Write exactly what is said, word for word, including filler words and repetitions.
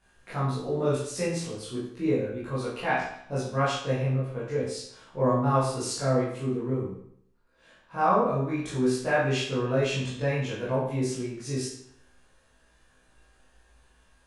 becomes almost senseless with fear because a cat has brushed the hem of her dress or a mouse has scurried through the room. How are we to establish the relation to danger that obviously exists